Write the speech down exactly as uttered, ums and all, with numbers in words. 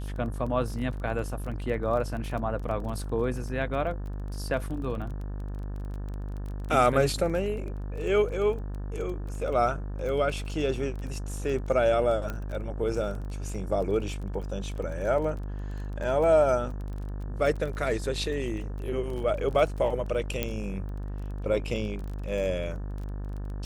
ficando famosinha por causa dessa franquia agora, sendo chamada pra algumas coisas, e agora se afundou, né? Ah, mas também, eu, eu, eu, sei lá, eu acho que às vezes ser pra ela era uma coisa, tipo assim, valores importantes pra ela, ela vai tancar isso. Eu achei, eu, eu bato palma pra quem, pra quem é,